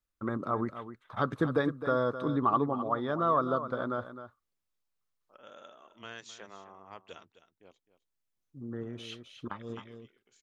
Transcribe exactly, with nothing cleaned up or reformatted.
تمام قوي. تحب تبدأ انت تقول لي معلومة معينة ولا أبدأ انا؟ آه ماشي، انا هبدأ. يلا. ماشي معاك.